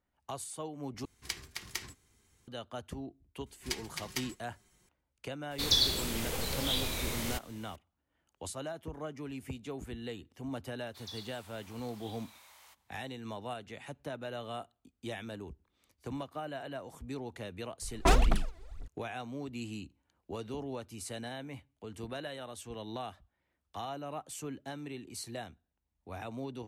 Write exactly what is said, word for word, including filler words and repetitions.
الصوم صدقة تطفئ الخطيئة كما يطفئ كما يطفئ الماء النار. وصلاة الرجل في جوف الليل. ثم تلا تتجافى جنوبهم عن المضاجع حتى بلغ يعملون. ثم قال ألا أخبرك برأس الأمر وعموده وذروة سنامه؟ قلت بلى يا رسول الله. قال رأس الأمر الإسلام وعموده